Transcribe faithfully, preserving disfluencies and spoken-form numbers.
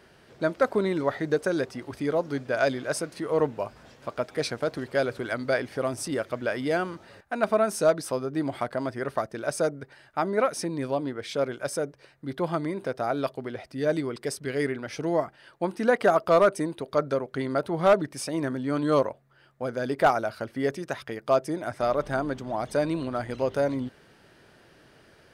لم تكن الوحيدة التي أثيرت ضد آل الأسد في أوروبا، فقد كشفت وكالة الأنباء الفرنسية قبل أيام أن فرنسا بصدد محاكمة رفعت الأسد عم رأس النظام بشار الأسد بتهم تتعلق بالاحتيال والكسب غير المشروع وامتلاك عقارات تقدر قيمتها بتسعين مليون يورو، وذلك على خلفية تحقيقات أثارتها مجموعتان مناهضتان